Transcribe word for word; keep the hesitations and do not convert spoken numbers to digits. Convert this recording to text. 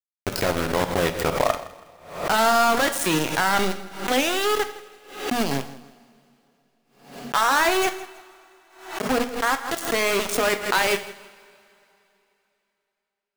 with Governor North played so far? Uh, let's see. Um, played? Hmm. I would have to say, so I, I